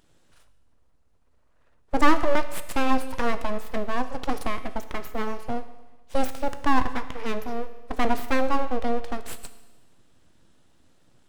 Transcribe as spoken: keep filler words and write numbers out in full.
Although the mixed tourist elegance involves the feature of his personality, he is capable of apprehending, of understanding and being touched.